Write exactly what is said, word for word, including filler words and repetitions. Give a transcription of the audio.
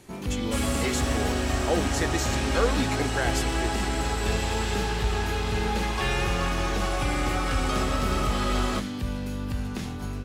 you on the Discord. Oh, he said this is an early congrats video.